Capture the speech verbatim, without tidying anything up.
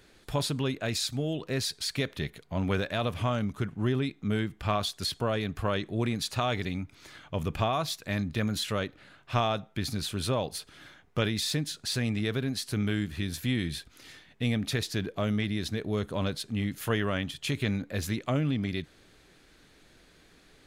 Possibly a small S sceptic on whether Out of Home could really move past the spray and pray audience targeting of the past and demonstrate hard business results. But he's since seen the evidence to move his views. Ingham tested oMedia's network on its new free-range chicken as the only media